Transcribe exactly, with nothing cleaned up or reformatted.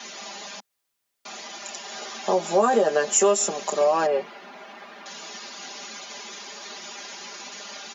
Авария на Тесом крае.